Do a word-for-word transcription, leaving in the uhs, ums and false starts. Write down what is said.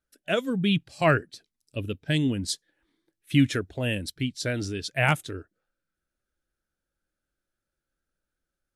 ever be part of the Penguins' future plans. Pete sends this after